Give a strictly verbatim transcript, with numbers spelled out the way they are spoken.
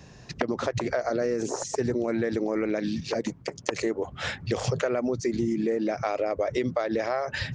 Democratic Alliance se lengolo le lengolo la ditletlebo, lekgotla la motse le ile la araba, empa le ha